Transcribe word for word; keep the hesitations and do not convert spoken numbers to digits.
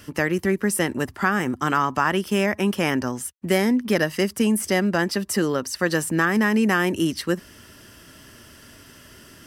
thirty-three percent with Prime on all body care and candles. Then get a fifteen-stem bunch of tulips for just nine ninety-nine each with